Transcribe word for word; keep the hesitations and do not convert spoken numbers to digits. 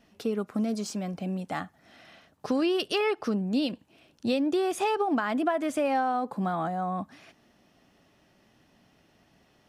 케이로 보내주시면 됩니다. 구이일구 님, 옌디 새해 복 많이 받으세요. 고마워요.